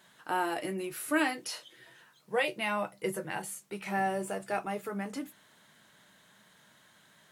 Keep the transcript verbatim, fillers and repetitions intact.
Uh, in the front, right now is a mess because I've got my fermented